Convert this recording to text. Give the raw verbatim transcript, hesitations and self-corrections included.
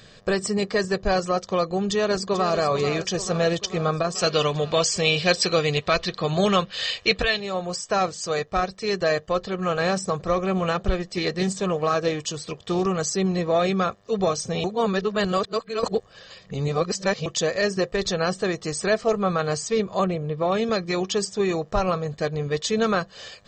Predsjednik S D P-a Zlatko Lagumdžija razgovarao je jučer s američkim ambasadorom u Bosni i Hercegovini Patrikom Moonom i prenio mu stav svoje partije da je potrebno na jasnom programu napraviti jedinstvenu vladajuću strukturu na svim nivoima u Bosni i S D P će nastaviti s reformama na svim onim nivoima gdje učestvuju u parlamentarnim većinama